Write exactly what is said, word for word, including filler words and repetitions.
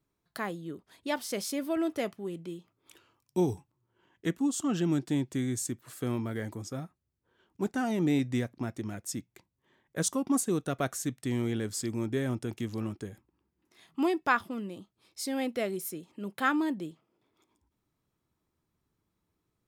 Kayo, y ap chercher volontaire pour aider. Oh, et pour songer moi t'es intéressé pour faire un bagage comme ça? Moi t'as aimé aider avec mathématiques. Est-ce que vous pensez que tu as accepté un élève secondaire en tant que volontaire? Moi pas connais. Si vous intéressé, nous commander.